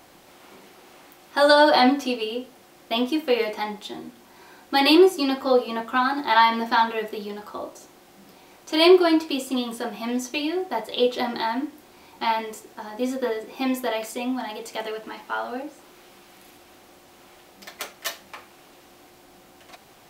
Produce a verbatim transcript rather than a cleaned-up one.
Hello M T V, thank you for your attention. My name is Unicole Unicron and I am the founder of the Unicult. Today I'm going to be singing some hymns for you, that's H M M, and uh, these are the hymns that I sing when I get together with my followers.